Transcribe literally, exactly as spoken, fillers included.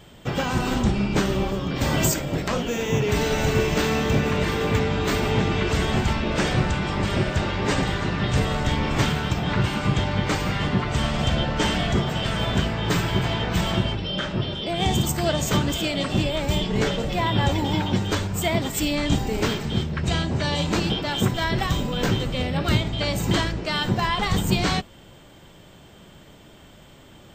Y siempre volveré. Estos corazones tienen fiebre porque a la U se la siente. Canta y grita hasta la muerte, que la muerte es blanca para siempre.